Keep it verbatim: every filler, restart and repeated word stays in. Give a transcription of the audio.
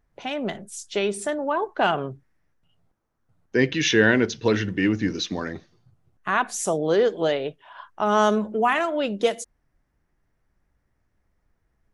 payments. Jason, welcome. Thank you, Sharon. It's a pleasure to be with you this morning. Absolutely. Um, why don't we get